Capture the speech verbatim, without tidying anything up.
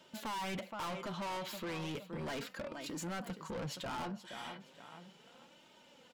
certified alcohol-free life coach. Isn't that the coolest job?